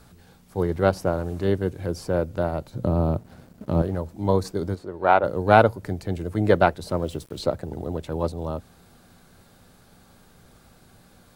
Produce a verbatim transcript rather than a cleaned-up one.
fully address that. I mean, David has said that, uh, uh, you know, most, this is a, radi a radical contingent. If we can get back to Summers just for a second, in which I wasn't allowed.